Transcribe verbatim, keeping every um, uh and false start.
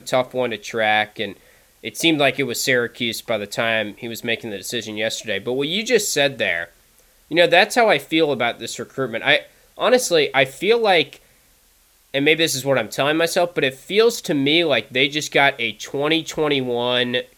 tough one to track, and it seemed like it was Syracuse by the time he was making the decision yesterday. But what you just said there, you know, that's how I feel about this recruitment. I honestly, I feel like, and maybe this is what I'm telling myself, but it feels to me like they just got a twenty twenty-one